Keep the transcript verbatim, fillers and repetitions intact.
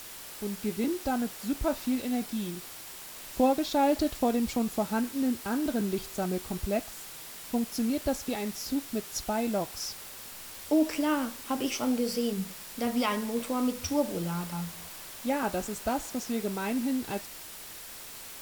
und gewinnt damit super viel Energie. Vorgeschaltet vor dem schon vorhandenen anderen Lichtsammelkomplex funktioniert das wie ein Zug mit zwei Loks. Oh klar, habe ich schon gesehen. Da wie ein Motor mit Turbolader. Ja, das ist das, was wir gemeinhin als